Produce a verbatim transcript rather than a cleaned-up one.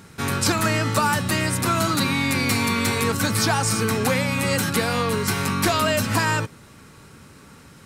To live by this belief, that's just the way it goes. Call it happy.